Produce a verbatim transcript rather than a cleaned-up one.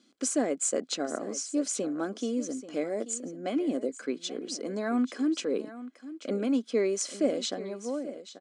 Besides, said Charles, you have seen monkeys and parrots and many other creatures in their own country, and many curious fish on your voyage.